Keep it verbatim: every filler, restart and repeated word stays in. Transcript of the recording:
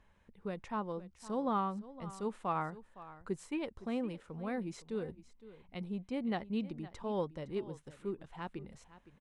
who had traveled so long and so far, could see it plainly from where he stood, and he did not need to be told that it was the fruit of happiness.